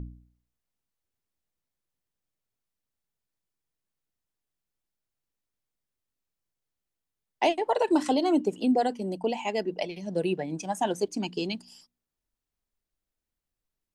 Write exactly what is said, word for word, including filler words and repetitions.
ايوه برضك، ما خلينا متفقين برك ان كل حاجه بيبقى ليها ضريبه. يعني انت مثلا لو سبتي مكانك.